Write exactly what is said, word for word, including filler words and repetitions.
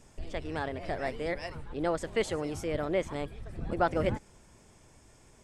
Check him out in the cut right there. You know it's official when you see it on this, man. We about to go hit the